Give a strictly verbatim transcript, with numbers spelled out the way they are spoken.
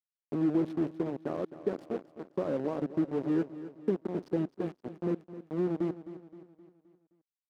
And you wish you were saying God, guess what? There's probably a lot of people here thinking the same thing. Let's make community